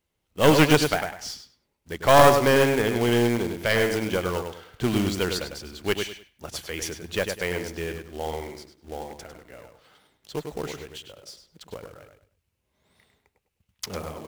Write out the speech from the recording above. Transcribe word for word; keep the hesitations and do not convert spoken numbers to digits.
Those are just facts. They cause men and women and fans in general to lose their senses, which, let's face it, the Jets fans did long, long time ago. So of course Rich does. It's quite all right. Uh,